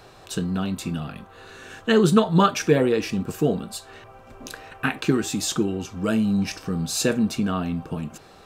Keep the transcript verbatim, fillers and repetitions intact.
to ninety-nine. There was not much variation in performance. Accuracy scores ranged from seventy-nine point